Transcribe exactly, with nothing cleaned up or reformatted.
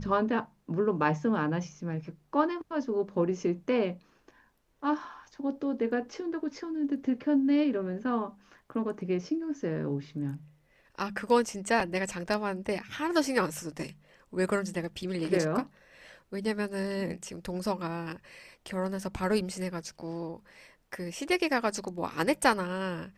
저한테 물론 말씀을 안 하시지만 이렇게 꺼내가지고 버리실 때, 아, 저것도 내가 치운다고 치웠는데 들켰네 이러면서 그런 거 되게 신경 쓰여요, 오시면. 아, 그건 진짜 내가 장담하는데 하나도 신경 안 써도 돼. 왜 그런지 내가 비밀 얘기해 줄까? 그래요? 왜냐면은 지금 동서가 결혼해서 바로 임신해가지고 그 시댁에 가가지고 뭐 안 했잖아.